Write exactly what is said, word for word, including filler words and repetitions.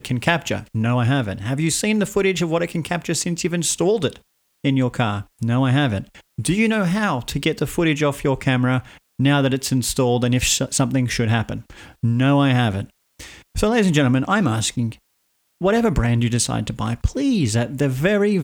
can capture? No, I haven't. Have you seen the footage of what it can capture since you've installed it in your car? No, I haven't. Do you know how to get the footage off your camera now that it's installed and if sh- something should happen? No, I haven't. So ladies and gentlemen, I'm asking, whatever brand you decide to buy, please, at the very,